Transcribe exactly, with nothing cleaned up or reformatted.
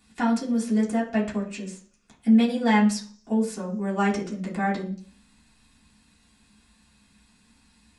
fountain was lit up by torches, and many lamps also were lighted in the garden.